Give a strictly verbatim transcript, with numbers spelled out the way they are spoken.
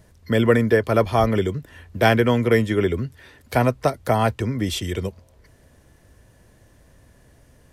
മെൽബണിന്റെ പല ഭാഗങ്ങളിലും ഡാൻഡനോങ് റേഞ്ചുകളിലും കനത്ത കാറ്റും വീശിയിരുന്നു.